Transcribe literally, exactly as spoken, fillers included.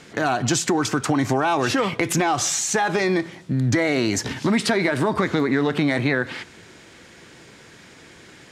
uh, just stores for twenty-four hours. Sure. It's now seven days. Let me tell you guys real quickly what you're looking at here.